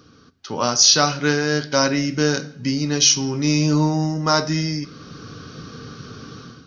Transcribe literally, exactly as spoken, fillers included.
تو از شهر غریب بی نشونی اومدی،